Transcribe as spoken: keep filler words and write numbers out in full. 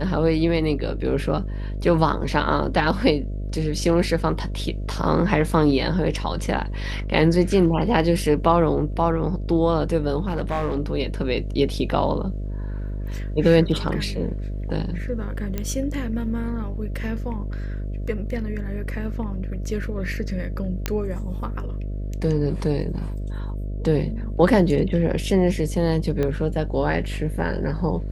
还会因为那个，比如说就网上啊，大家会就是西红柿放糖糖还是放盐，还会吵起来。感觉最近大家就是包容包容多了，对文化的包容度也特别也提高了，也都愿意去尝试。对，是的，感觉心态慢慢的会开放，变变得越来越开放，就接受的事情也更多元化了。对对对的，对我感觉就是，甚至是现在就比如说在国外吃饭，然后